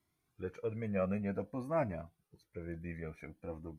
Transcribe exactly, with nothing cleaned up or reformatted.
"Lecz odmieniony nie do poznania!" usprawiedliwiał się prawdą.